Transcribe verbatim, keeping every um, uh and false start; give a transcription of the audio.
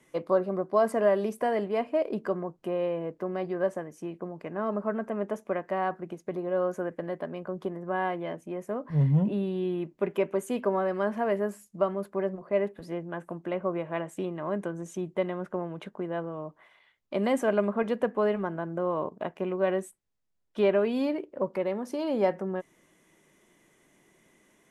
Eh, por ejemplo, puedo hacer la lista del viaje y como que tú me ayudas a decir como que no, mejor no te metas por acá porque es peligroso, depende también con quiénes vayas y eso. Ujú. Y porque pues sí, como además a veces vamos puras mujeres, pues sí es más complejo viajar así, ¿no? Entonces sí tenemos como mucho cuidado en eso. A lo mejor yo te puedo ir mandando a qué lugares quiero ir o queremos ir y ya tú me